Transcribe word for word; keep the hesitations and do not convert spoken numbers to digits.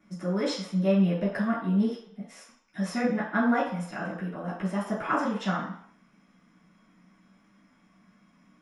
It was delicious and gave me a piquant uniqueness, a certain unlikeness to other people that possessed a positive charm.